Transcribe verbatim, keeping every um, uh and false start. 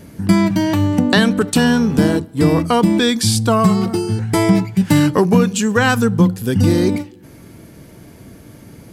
and pretend that you're a big star? Or would you rather book the gig